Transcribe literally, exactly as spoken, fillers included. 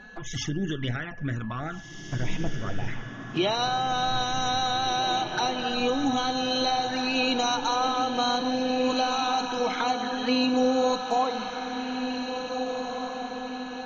से शुरू जो निहायत मेहरबान रहमत वाला है। या अय्युहल्लज़ीना आमनू ला तुहर्रिमू